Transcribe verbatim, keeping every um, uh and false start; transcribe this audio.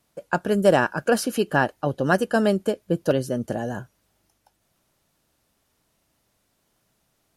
aprenderá a clasificar automáticamente vectores de entrada.